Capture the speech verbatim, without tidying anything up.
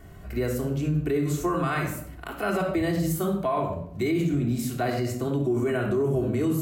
A criação de empregos formais, atrás apenas de São Paulo. Desde o início da gestão do governador Romeu